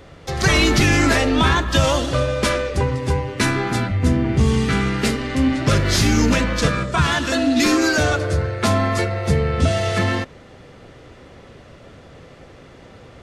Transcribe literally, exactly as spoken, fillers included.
Stranger at my door, but you went to find a new love.